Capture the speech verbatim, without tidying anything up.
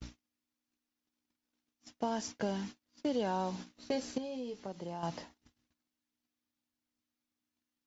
Спасская, сериал, все серии подряд.